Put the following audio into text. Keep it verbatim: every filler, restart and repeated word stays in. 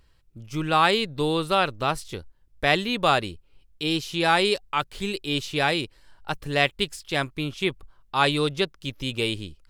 जुलाई दो ज्हार दस च पैह्‌ली बारी एशियाई अखिल एशियाई एथलेटिक्स चैम्पियनशिप अयोजत कीती गेई ही।